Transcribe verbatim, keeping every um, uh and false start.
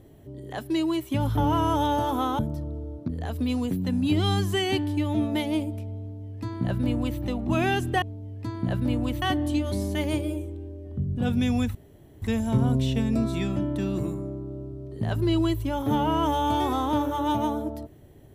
Love me with your heart, love me with the music you make, love me with the words that, love me with that you say, love me with the actions you do, love me with your heart.